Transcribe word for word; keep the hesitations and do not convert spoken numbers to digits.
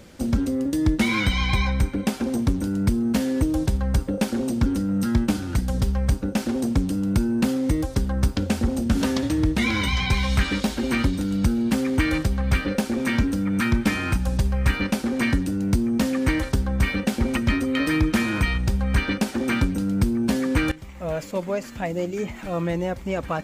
सो boys finally मैंने अपनी Apache